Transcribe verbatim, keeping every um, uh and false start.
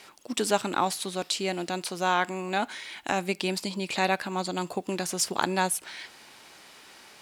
gute Sachen auszusortieren und dann zu sagen, ne, äh, wir geben es nicht in die Kleiderkammer, sondern gucken, dass es woanders